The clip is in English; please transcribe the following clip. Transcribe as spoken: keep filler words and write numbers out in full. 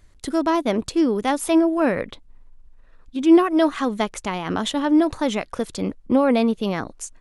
to go by them too without saying a word. You do not know how vexed I am. I shall have no pleasure at Clifton, nor in anything else.